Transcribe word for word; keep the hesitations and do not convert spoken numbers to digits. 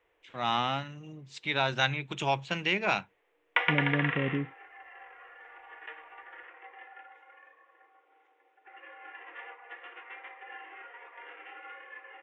France की राजधानी कुछ ऑप्शन देगा? London, Paris.